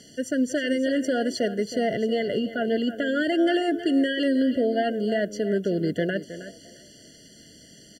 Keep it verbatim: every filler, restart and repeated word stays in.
സംസാരങ്ങളിൽ sir ശ്രദ്ധിച്ച അല്ലെങ്കിൽ ഈ പറഞ്ഞ ഈ താരങ്ങളെ പിന്നാലെ ഒന്നും പോകാറില്ല അച്ഛന്ന് തോന്നിയിട്ടുണ്ട്.